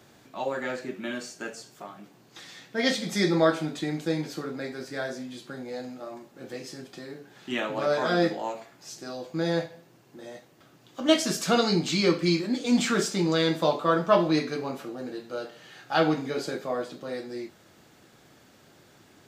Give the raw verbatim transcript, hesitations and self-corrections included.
All our guys get minutes, that's fine. I guess you can see in the March from the Tomb thing to sort of make those guys that you just bring in um, evasive too. Yeah, like but part I, of the block. Still, meh, meh. Up next is Tunneling G O P, an interesting landfall card, and probably a good one for Limited, but I wouldn't go so far as to play in the